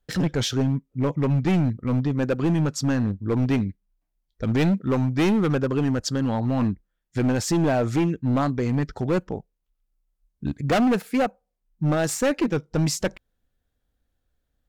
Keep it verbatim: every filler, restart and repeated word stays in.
איך מקשרים, לומדים, לומדים, מדברים עם עצמנו, לומדים. אתה מבין? לומדים ומדברים עם עצמנו המון, ומנסים להבין מה באמת קורה פה. גם לפי המעשה, כי אתה, אתה מסתכל,